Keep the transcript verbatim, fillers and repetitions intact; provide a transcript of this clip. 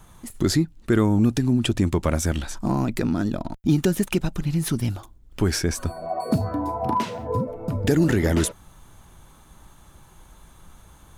Pues sí, pero no tengo mucho tiempo para hacerlas. Ay, qué malo. ¿Y entonces qué va a poner en su demo? Pues esto. Dar un regalo es...